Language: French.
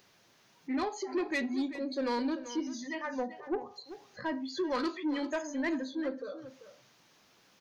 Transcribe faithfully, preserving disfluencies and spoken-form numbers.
Une encyclopédie contenant notices généralement courtes traduit souvent l'opinion personnelle de son auteur.